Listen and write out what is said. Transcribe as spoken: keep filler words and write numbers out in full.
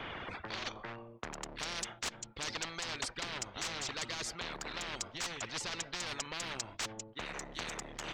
Back in the mail, let's go. Yeah, she like I smell cologne. Yeah, I just signed a deal, I'm on. Yeah, yeah.